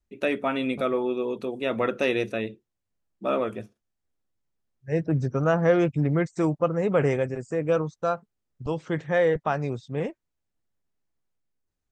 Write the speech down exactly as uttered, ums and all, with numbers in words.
कितना ही पानी निकालो वो तो, वो तो क्या बढ़ता ही रहता है। बराबर क्या। नहीं तो जितना है वो एक लिमिट से ऊपर नहीं बढ़ेगा। जैसे अगर उसका दो फीट है पानी उसमें,